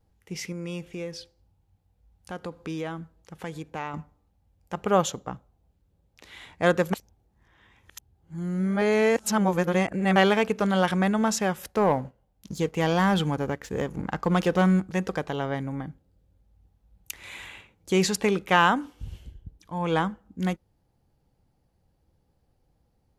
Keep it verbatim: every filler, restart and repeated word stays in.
τις συνήθειες, τα τοπία, τα φαγητά, τα πρόσωπα. Ερωτευμένος. Ναι, έλεγα και τον αλλαγμένο μας σε αυτό. Γιατί αλλάζουμε όταν ταξιδεύουμε, ακόμα και όταν δεν το καταλαβαίνουμε. Και ίσως τελικά όλα να